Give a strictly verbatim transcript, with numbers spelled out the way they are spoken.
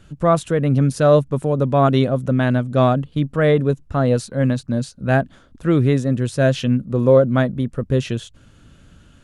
Prostrating himself before the body of the man of God, he prayed with pious earnestness that, through his intercession, the Lord might be propitious.